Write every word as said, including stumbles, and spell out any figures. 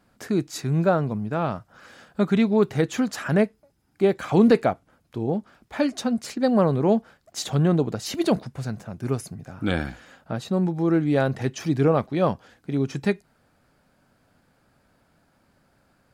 증가한 겁니다. 그리고 대출 잔액의 가운데값 또 팔천칠백만 원으로 전년도보다 십이 점 구 퍼센트나 늘었습니다. 네. 아, 신혼부부를 위한 대출이 늘어났고요. 그리고 주택